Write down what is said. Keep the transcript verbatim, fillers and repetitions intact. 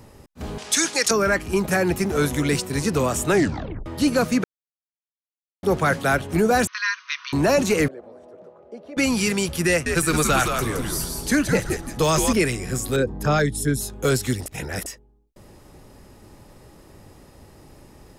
TürkNet olarak internetin özgürleştirici doğasına yönelik gigafiber teknoparklar, üniversiteler ve binlerce evle buluşturduk. iki bin yirmi ikide hızımızı arttırıyoruz. TürkNet, doğası gereği hızlı, taahhütsüz, özgür internet.